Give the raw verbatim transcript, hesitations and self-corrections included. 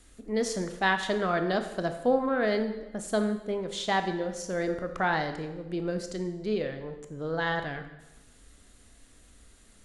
Neatness and fashion are enough for the former, and a something of shabbiness or impropriety will be most endearing to the latter.